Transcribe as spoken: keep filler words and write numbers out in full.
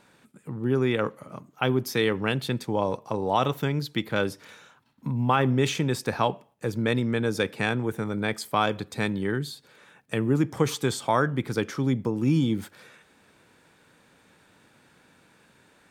really, a, I would say, a wrench into a, a lot of things, because my mission is to help as many men as I can within the next five to ten years and really push this hard, because I truly believe